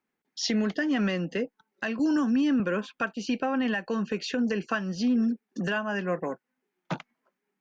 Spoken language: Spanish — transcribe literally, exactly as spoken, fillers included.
Simultáneamente, algunos miembros participaban en la confección del fanzine "Drama del horror".